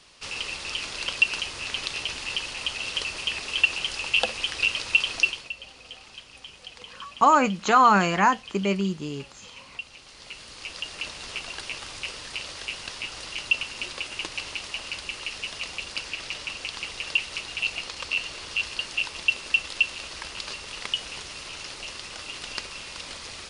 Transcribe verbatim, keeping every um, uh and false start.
Ой, Джой, рад тебя видеть.